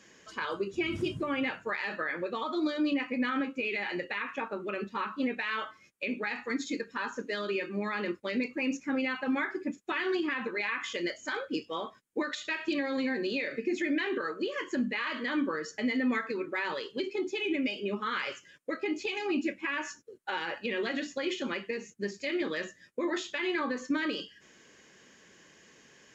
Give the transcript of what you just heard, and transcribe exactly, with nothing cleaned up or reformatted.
Child, we can't keep going up forever. And with all the looming economic data and the backdrop of what I'm talking about in reference to the possibility of more unemployment claims coming out, the market could finally have the reaction that some people were expecting earlier in the year. Because remember, we had some bad numbers and then the market would rally. We've continued to make new highs. We're continuing to pass uh, you know, legislation like this, the stimulus, where we're spending all this money.